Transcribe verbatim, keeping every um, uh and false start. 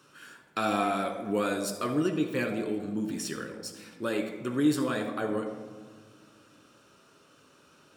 uh, was a really big fan of the old movie serials. Like, the reason why I wrote...